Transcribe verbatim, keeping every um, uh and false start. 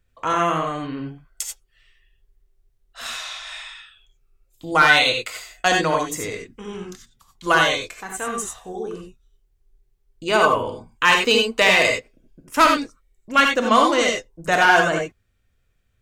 um, like anointed. Mm. Like that sounds holy. Yo, I think that from like the moment that I like